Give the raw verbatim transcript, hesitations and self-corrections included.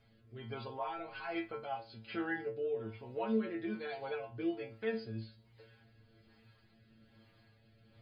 We, there's a lot of hype about securing the borders, but one way to do that without building fences